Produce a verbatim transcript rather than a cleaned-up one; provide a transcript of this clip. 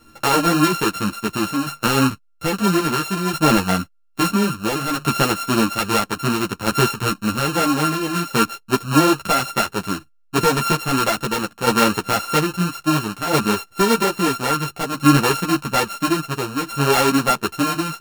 Harvard Research Institution, and Temple University is one of them. This means one hundred percent of students have the opportunity to participate in hands-on learning and research with world-class faculty. With over six hundred academic programs across seventeen schools and colleges, Philadelphia's largest public university provides students with a rich variety of opportunities